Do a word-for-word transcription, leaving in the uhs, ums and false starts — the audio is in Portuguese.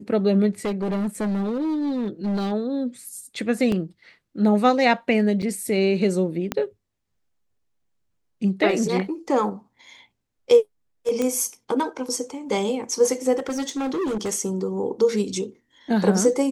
problema de segurança não, não, tipo assim, não valer a pena de ser resolvida, Pois é, entende? então, e- eles. Ah, não, pra você ter ideia, se você quiser, depois eu te mando o link, assim, do, do vídeo. Pra você Aham. ter